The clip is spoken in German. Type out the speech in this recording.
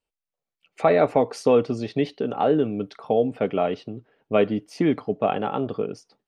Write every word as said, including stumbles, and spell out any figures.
Firefox sollte sich nicht in allem mit Chrome vergleichen, weil die Zielgruppe eine andere ist.